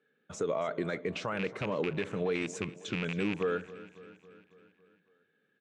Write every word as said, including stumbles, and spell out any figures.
So, uh, in like in trying to come up with different ways to to maneuver